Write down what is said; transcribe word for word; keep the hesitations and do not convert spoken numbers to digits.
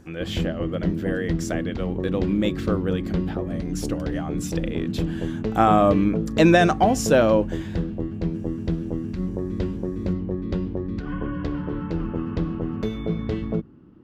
on this show that I'm very excited. It'll, it'll make for a really compelling story on stage. Um, and then also,